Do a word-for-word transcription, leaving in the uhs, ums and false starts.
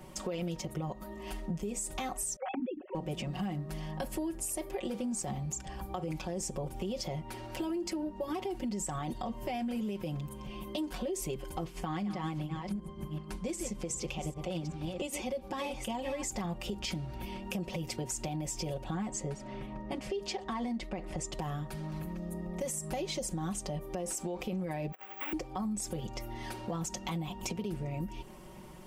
square metre block. This outstanding four-bedroom home affords separate living zones of enclosable theatre flowing to a wide-open design of family living, inclusive of fine dining. This sophisticated theme is headed by a gallery-style kitchen, complete with stainless steel appliances and feature island breakfast bar. The spacious master boasts walk-in robe and ensuite, whilst an activity room